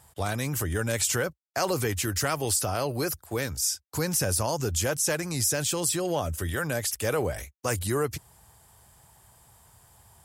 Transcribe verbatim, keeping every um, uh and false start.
Planning for your next trip? Elevate your travel style with Quince. Quince has all the jet-setting essentials you'll want for your next getaway, like European...